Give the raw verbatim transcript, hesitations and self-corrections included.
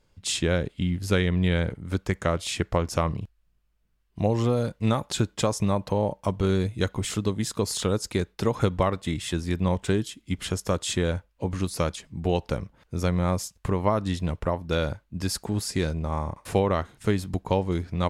się i wzajemnie wytykać się palcami. Może nadszedł czas na to, aby jako środowisko strzeleckie trochę bardziej się zjednoczyć i przestać się obrzucać błotem. Zamiast prowadzić naprawdę dyskusje na forach facebookowych, na